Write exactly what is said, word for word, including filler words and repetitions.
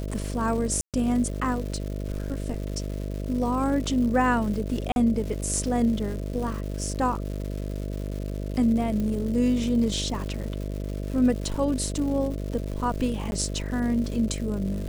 The flower stands out perfect, large and round at the end of its slender black stalk. And then the illusion is shattered. From a toadstool, the poppy has turned into a moon.